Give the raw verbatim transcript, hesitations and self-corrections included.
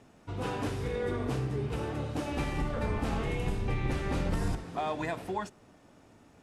Uh, we have four